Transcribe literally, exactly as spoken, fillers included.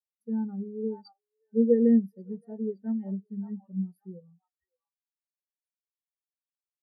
Atzean, adibidez, Googleen zerbitzarietan gordeten da informazioa.